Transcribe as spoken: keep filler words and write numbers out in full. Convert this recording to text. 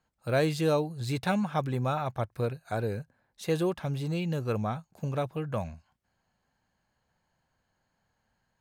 रायजोआव जिथाम हाब्लिमा आफादफोर आरो सेजौ थामजिनै नोगरमा खुंग्राफोर दं।